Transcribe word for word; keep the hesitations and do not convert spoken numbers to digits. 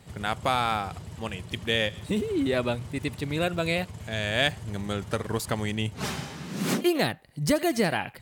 Kenapa? Mau nitip deh. Iya bang, titip cemilan bang ya. Eh, ngemil terus kamu ini. Ingat, jaga jarak.